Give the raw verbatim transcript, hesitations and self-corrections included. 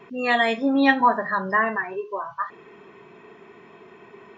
มีอะไรที่เมี่ยงพอจะทำได้ไหมดีกว่าปะ